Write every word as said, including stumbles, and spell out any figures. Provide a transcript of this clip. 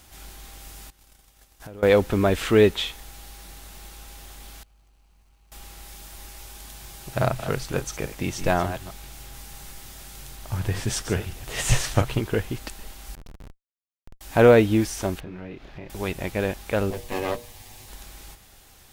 How do I open my fridge? Uh, first let's get these down. Oh, this is great. This is fucking great. How do I use something right? Wait, I gotta gotta look that up.